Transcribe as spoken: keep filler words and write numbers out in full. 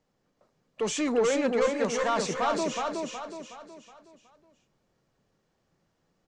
Το σίγουρο είναι ότι όποιος χάσει πάντως